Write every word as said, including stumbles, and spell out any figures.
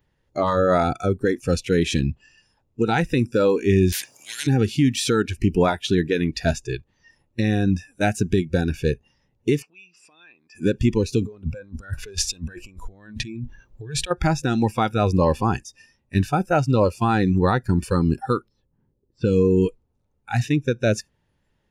are uh, of great frustration. What I think, though, is we're going to have a huge surge of people actually are getting tested. And that's a big benefit. If we find that people are still going to bed and breakfast and breaking quarantine, we're going to start passing out more five thousand dollars fines. And five thousand dollars fine, where I come from, it hurt. So I think that that's